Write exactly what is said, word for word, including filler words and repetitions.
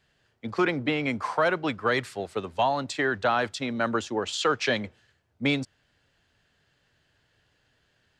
including being incredibly grateful for the volunteer dive team members who are searching, means